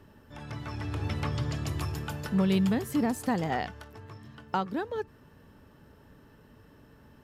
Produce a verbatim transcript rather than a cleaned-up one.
මුලින්ම සිරස්තල අග්‍රාමාත්‍ය